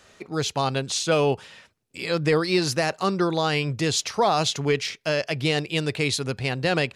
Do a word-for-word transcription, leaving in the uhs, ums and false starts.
respondents. So you know, there is that underlying distrust, which, uh, again, in the case of the pandemic,